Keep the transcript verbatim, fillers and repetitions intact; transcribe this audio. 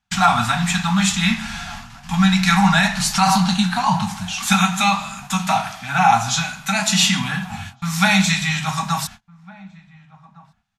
Zanim się domyśli, pomyli kierunek, stracą te kilka lotów też. To, to, to tak, raz, że traci siły, wejdzie gdzieś do hodowcy,